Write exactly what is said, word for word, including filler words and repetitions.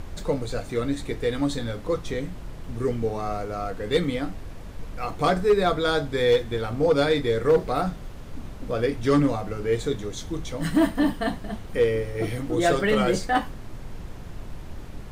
Las conversaciones que tenemos en el coche rumbo a la academia, aparte de hablar de, de la moda y de ropa, ¿vale? Yo no hablo de eso, yo escucho. Eh, vosotras